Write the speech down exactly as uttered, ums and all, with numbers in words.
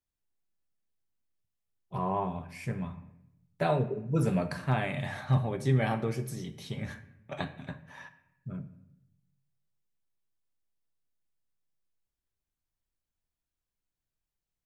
哦，是吗？但我不怎么看耶，我基本上都是自己听。嗯，